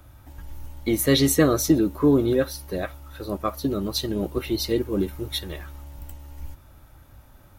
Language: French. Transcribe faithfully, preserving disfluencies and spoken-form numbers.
Il s'agissait ainsi de cours universitaires, faisant partie d'un enseignement officiel pour les fonctionnaires.